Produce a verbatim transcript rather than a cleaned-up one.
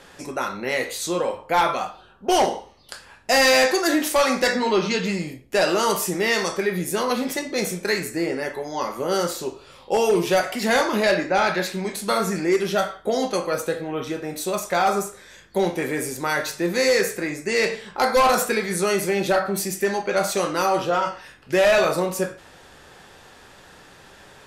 da NET, Sorocaba. Bom, é, quando a gente fala em tecnologia de telão, cinema, televisão, a gente sempre pensa em três D, né, como um avanço, ou já, que já é uma realidade. Acho que muitos brasileiros já contam com essa tecnologia dentro de suas casas, com T Vs Smart T Vs, três D. Agora as televisões vêm já com o sistema operacional já delas, onde você